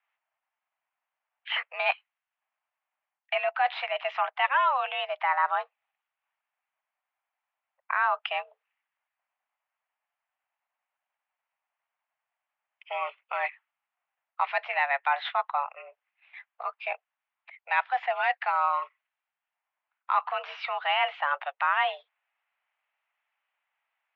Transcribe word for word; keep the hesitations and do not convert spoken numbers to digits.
Mais... Et le coach, il était sur le terrain ou lui, il était à l'abri? Ah, ok. Mm, ouais. En fait, il avait pas le choix, quoi. Mm, ok. Mais après, c'est vrai qu'en en conditions réelles, c'est un peu pareil.